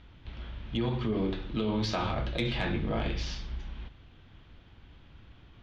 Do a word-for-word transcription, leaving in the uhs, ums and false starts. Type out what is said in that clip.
York Road, Lower Sahat and Canning Rise.